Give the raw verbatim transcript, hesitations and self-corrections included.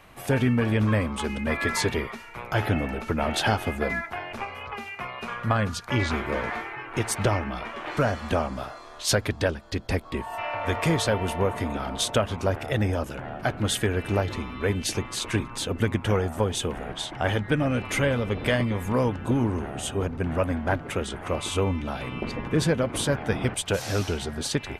thirty million names in the Naked City. I can only pronounce half of them. Mine's easy, though. It's Dharma, Brad Dharma, psychedelic detective. The case I was working on started like any other. Atmospheric lighting, rain-slicked streets, obligatory voiceovers. I had been on a trail of a gang of rogue gurus who had been running mantras across zone lines. This had upset the hipster elders of the city.